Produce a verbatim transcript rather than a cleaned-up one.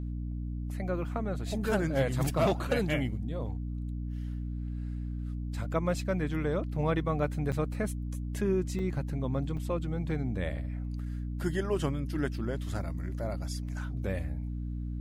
생각을 하면서 심지어는 네, 잠깐 혹하는 네. 중이군요. 잠깐만 시간 내줄래요? 동아리방 같은 데서 테스트지 같은 것만 좀 써주면 되는데. 그 길로 저는 쫄래쫄래 두 사람을 따라갔습니다. 네.